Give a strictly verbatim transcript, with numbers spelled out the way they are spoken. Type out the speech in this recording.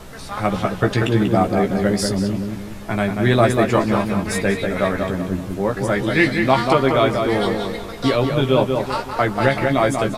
had a particularly bad day. It was very sunny, and I realised they dropped me off on the stage they'd already done before, because I literally knocked on the guy's door. He opened it up. I recognised him.